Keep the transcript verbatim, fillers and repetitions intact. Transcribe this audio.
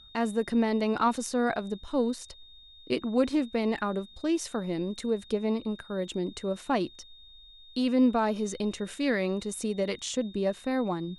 As the commanding officer of the post, it would have been out of place for him to have given encouragement to a fight, even by his interfering to see that it should be a fair one.